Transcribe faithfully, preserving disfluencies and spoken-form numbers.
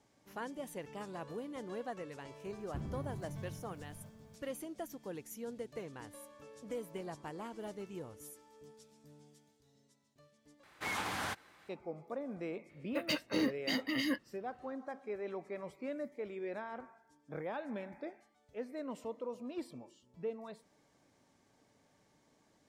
Fan de acercar la buena nueva del Evangelio a todas las personas, presenta su colección de temas, desde la Palabra de Dios. Que comprende bien esta idea, se da cuenta que de lo que nos tiene que liberar realmente es de nosotros mismos, de nuestra